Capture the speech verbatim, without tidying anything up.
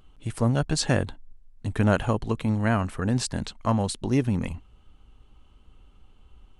He flung up his head and could not help looking round for an instant, almost believing me.